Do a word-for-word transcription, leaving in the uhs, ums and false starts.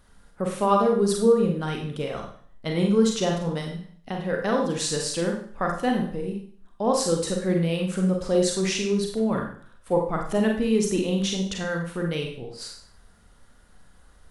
Her father was William Nightingale, an English gentleman, and her elder sister, Parthenope, also took her name from the place where she was born, for Parthenope is the ancient term for Naples.